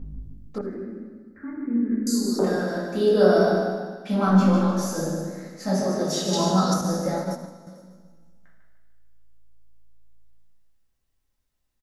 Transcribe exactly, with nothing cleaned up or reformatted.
的第一个乒乓球老师，算是我的启蒙老师这样子。